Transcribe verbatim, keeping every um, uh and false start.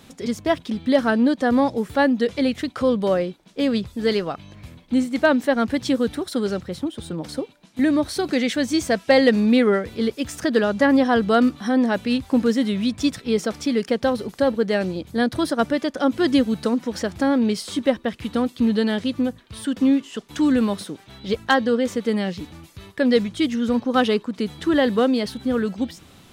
J'espère qu'il plaira notamment aux fans de Electric Callboy. Et oui, vous allez voir. N'hésitez pas à me faire un petit retour sur vos impressions sur ce morceau. Le morceau que j'ai choisi s'appelle Mirror. Il est extrait de leur dernier album, Unhappy, composé de huit titres et est sorti le quatorze octobre dernier. L'intro sera peut-être un peu déroutante pour certains, mais super percutante qui nous donne un rythme soutenu sur tout le morceau. J'ai adoré cette énergie. Comme d'habitude, je vous encourage à écouter tout l'album et à soutenir le groupe